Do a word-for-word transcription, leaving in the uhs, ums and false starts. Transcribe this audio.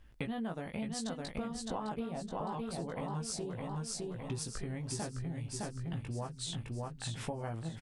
In another instant, both body and box were in the sea, in the sea, disappearing suddenly, suddenly, at once, at once, and forever.